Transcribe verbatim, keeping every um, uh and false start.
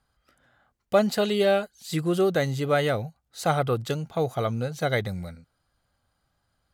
पांच'लीआ जिगुजौ दाइनजिबा आव शहादतजों फाव खालामनो जागायदोंमोन।